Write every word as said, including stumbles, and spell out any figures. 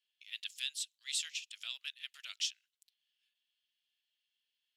and defense research, development, and production.